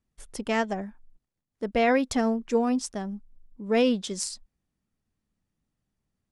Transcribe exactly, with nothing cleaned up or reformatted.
together. The baritone joins them, rages.